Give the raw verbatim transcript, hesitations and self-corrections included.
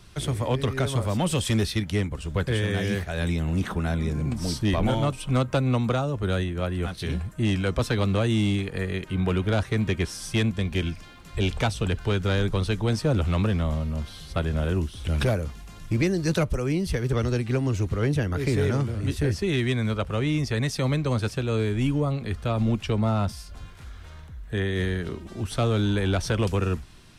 Caso, otros casos demás. famosos, sin decir quién, por supuesto, eh, una hija de alguien, un hijo de alguien muy sí, famoso. No, no, no tan nombrados, pero hay varios. Ah, que, ¿sí? Y lo que pasa es que cuando hay eh, involucrada gente que sienten que el, el caso les puede traer consecuencias, los nombres no, no salen a la luz. Claro. claro. Y vienen de otras provincias, ¿viste? Para no tener quilombo en sus provincias, me imagino, sí, ¿no? Sí, sí. sí, vienen de otras provincias. En ese momento, cuando se hacía lo de Diwan, estaba mucho más eh, usado el, el hacerlo por...